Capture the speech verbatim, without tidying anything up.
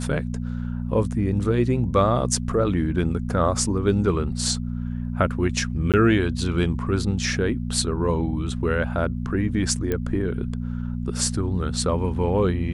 effect of the invading bard's prelude in the Castle of Indolence, at which myriads of imprisoned shapes arose where had previously appeared the stillness of a void.